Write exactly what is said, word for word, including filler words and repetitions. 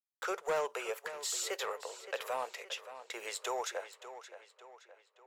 could well be of considerable advantage to his daughter.